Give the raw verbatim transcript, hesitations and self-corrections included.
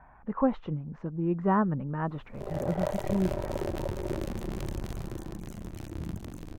The questionings of the examining magistrate had overfatigued him.